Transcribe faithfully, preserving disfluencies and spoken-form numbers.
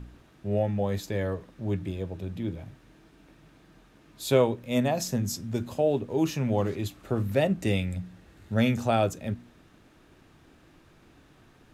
warm, moist air would be able to do that. So in essence, the cold ocean water is preventing rain clouds and